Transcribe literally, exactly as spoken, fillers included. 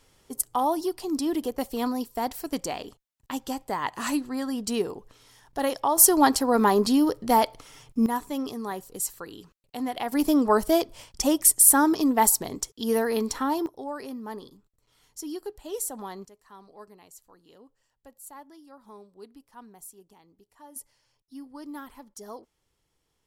It's all you can do to get the family fed for the day. I get that. I really do. But I also want to remind you that nothing in life is free and that everything worth it takes some investment, either in time or in money. So you could pay someone to come organize for you, but sadly your home would become messy again because you would not have dealt